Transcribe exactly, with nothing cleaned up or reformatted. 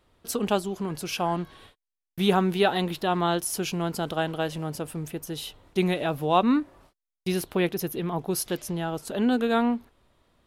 zu untersuchen und zu schauen, wie haben wir eigentlich damals zwischen neunzehnhundertdreiunddreißig und neunzehnhundertfünfundvierzig Dinge erworben. Dieses Projekt ist jetzt im August letzten Jahres zu Ende gegangen.